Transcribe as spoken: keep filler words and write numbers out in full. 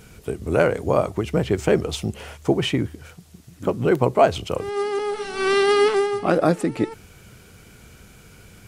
the Valerian work, which made it famous and for which he got the Nobel Prize and so on. I, I think it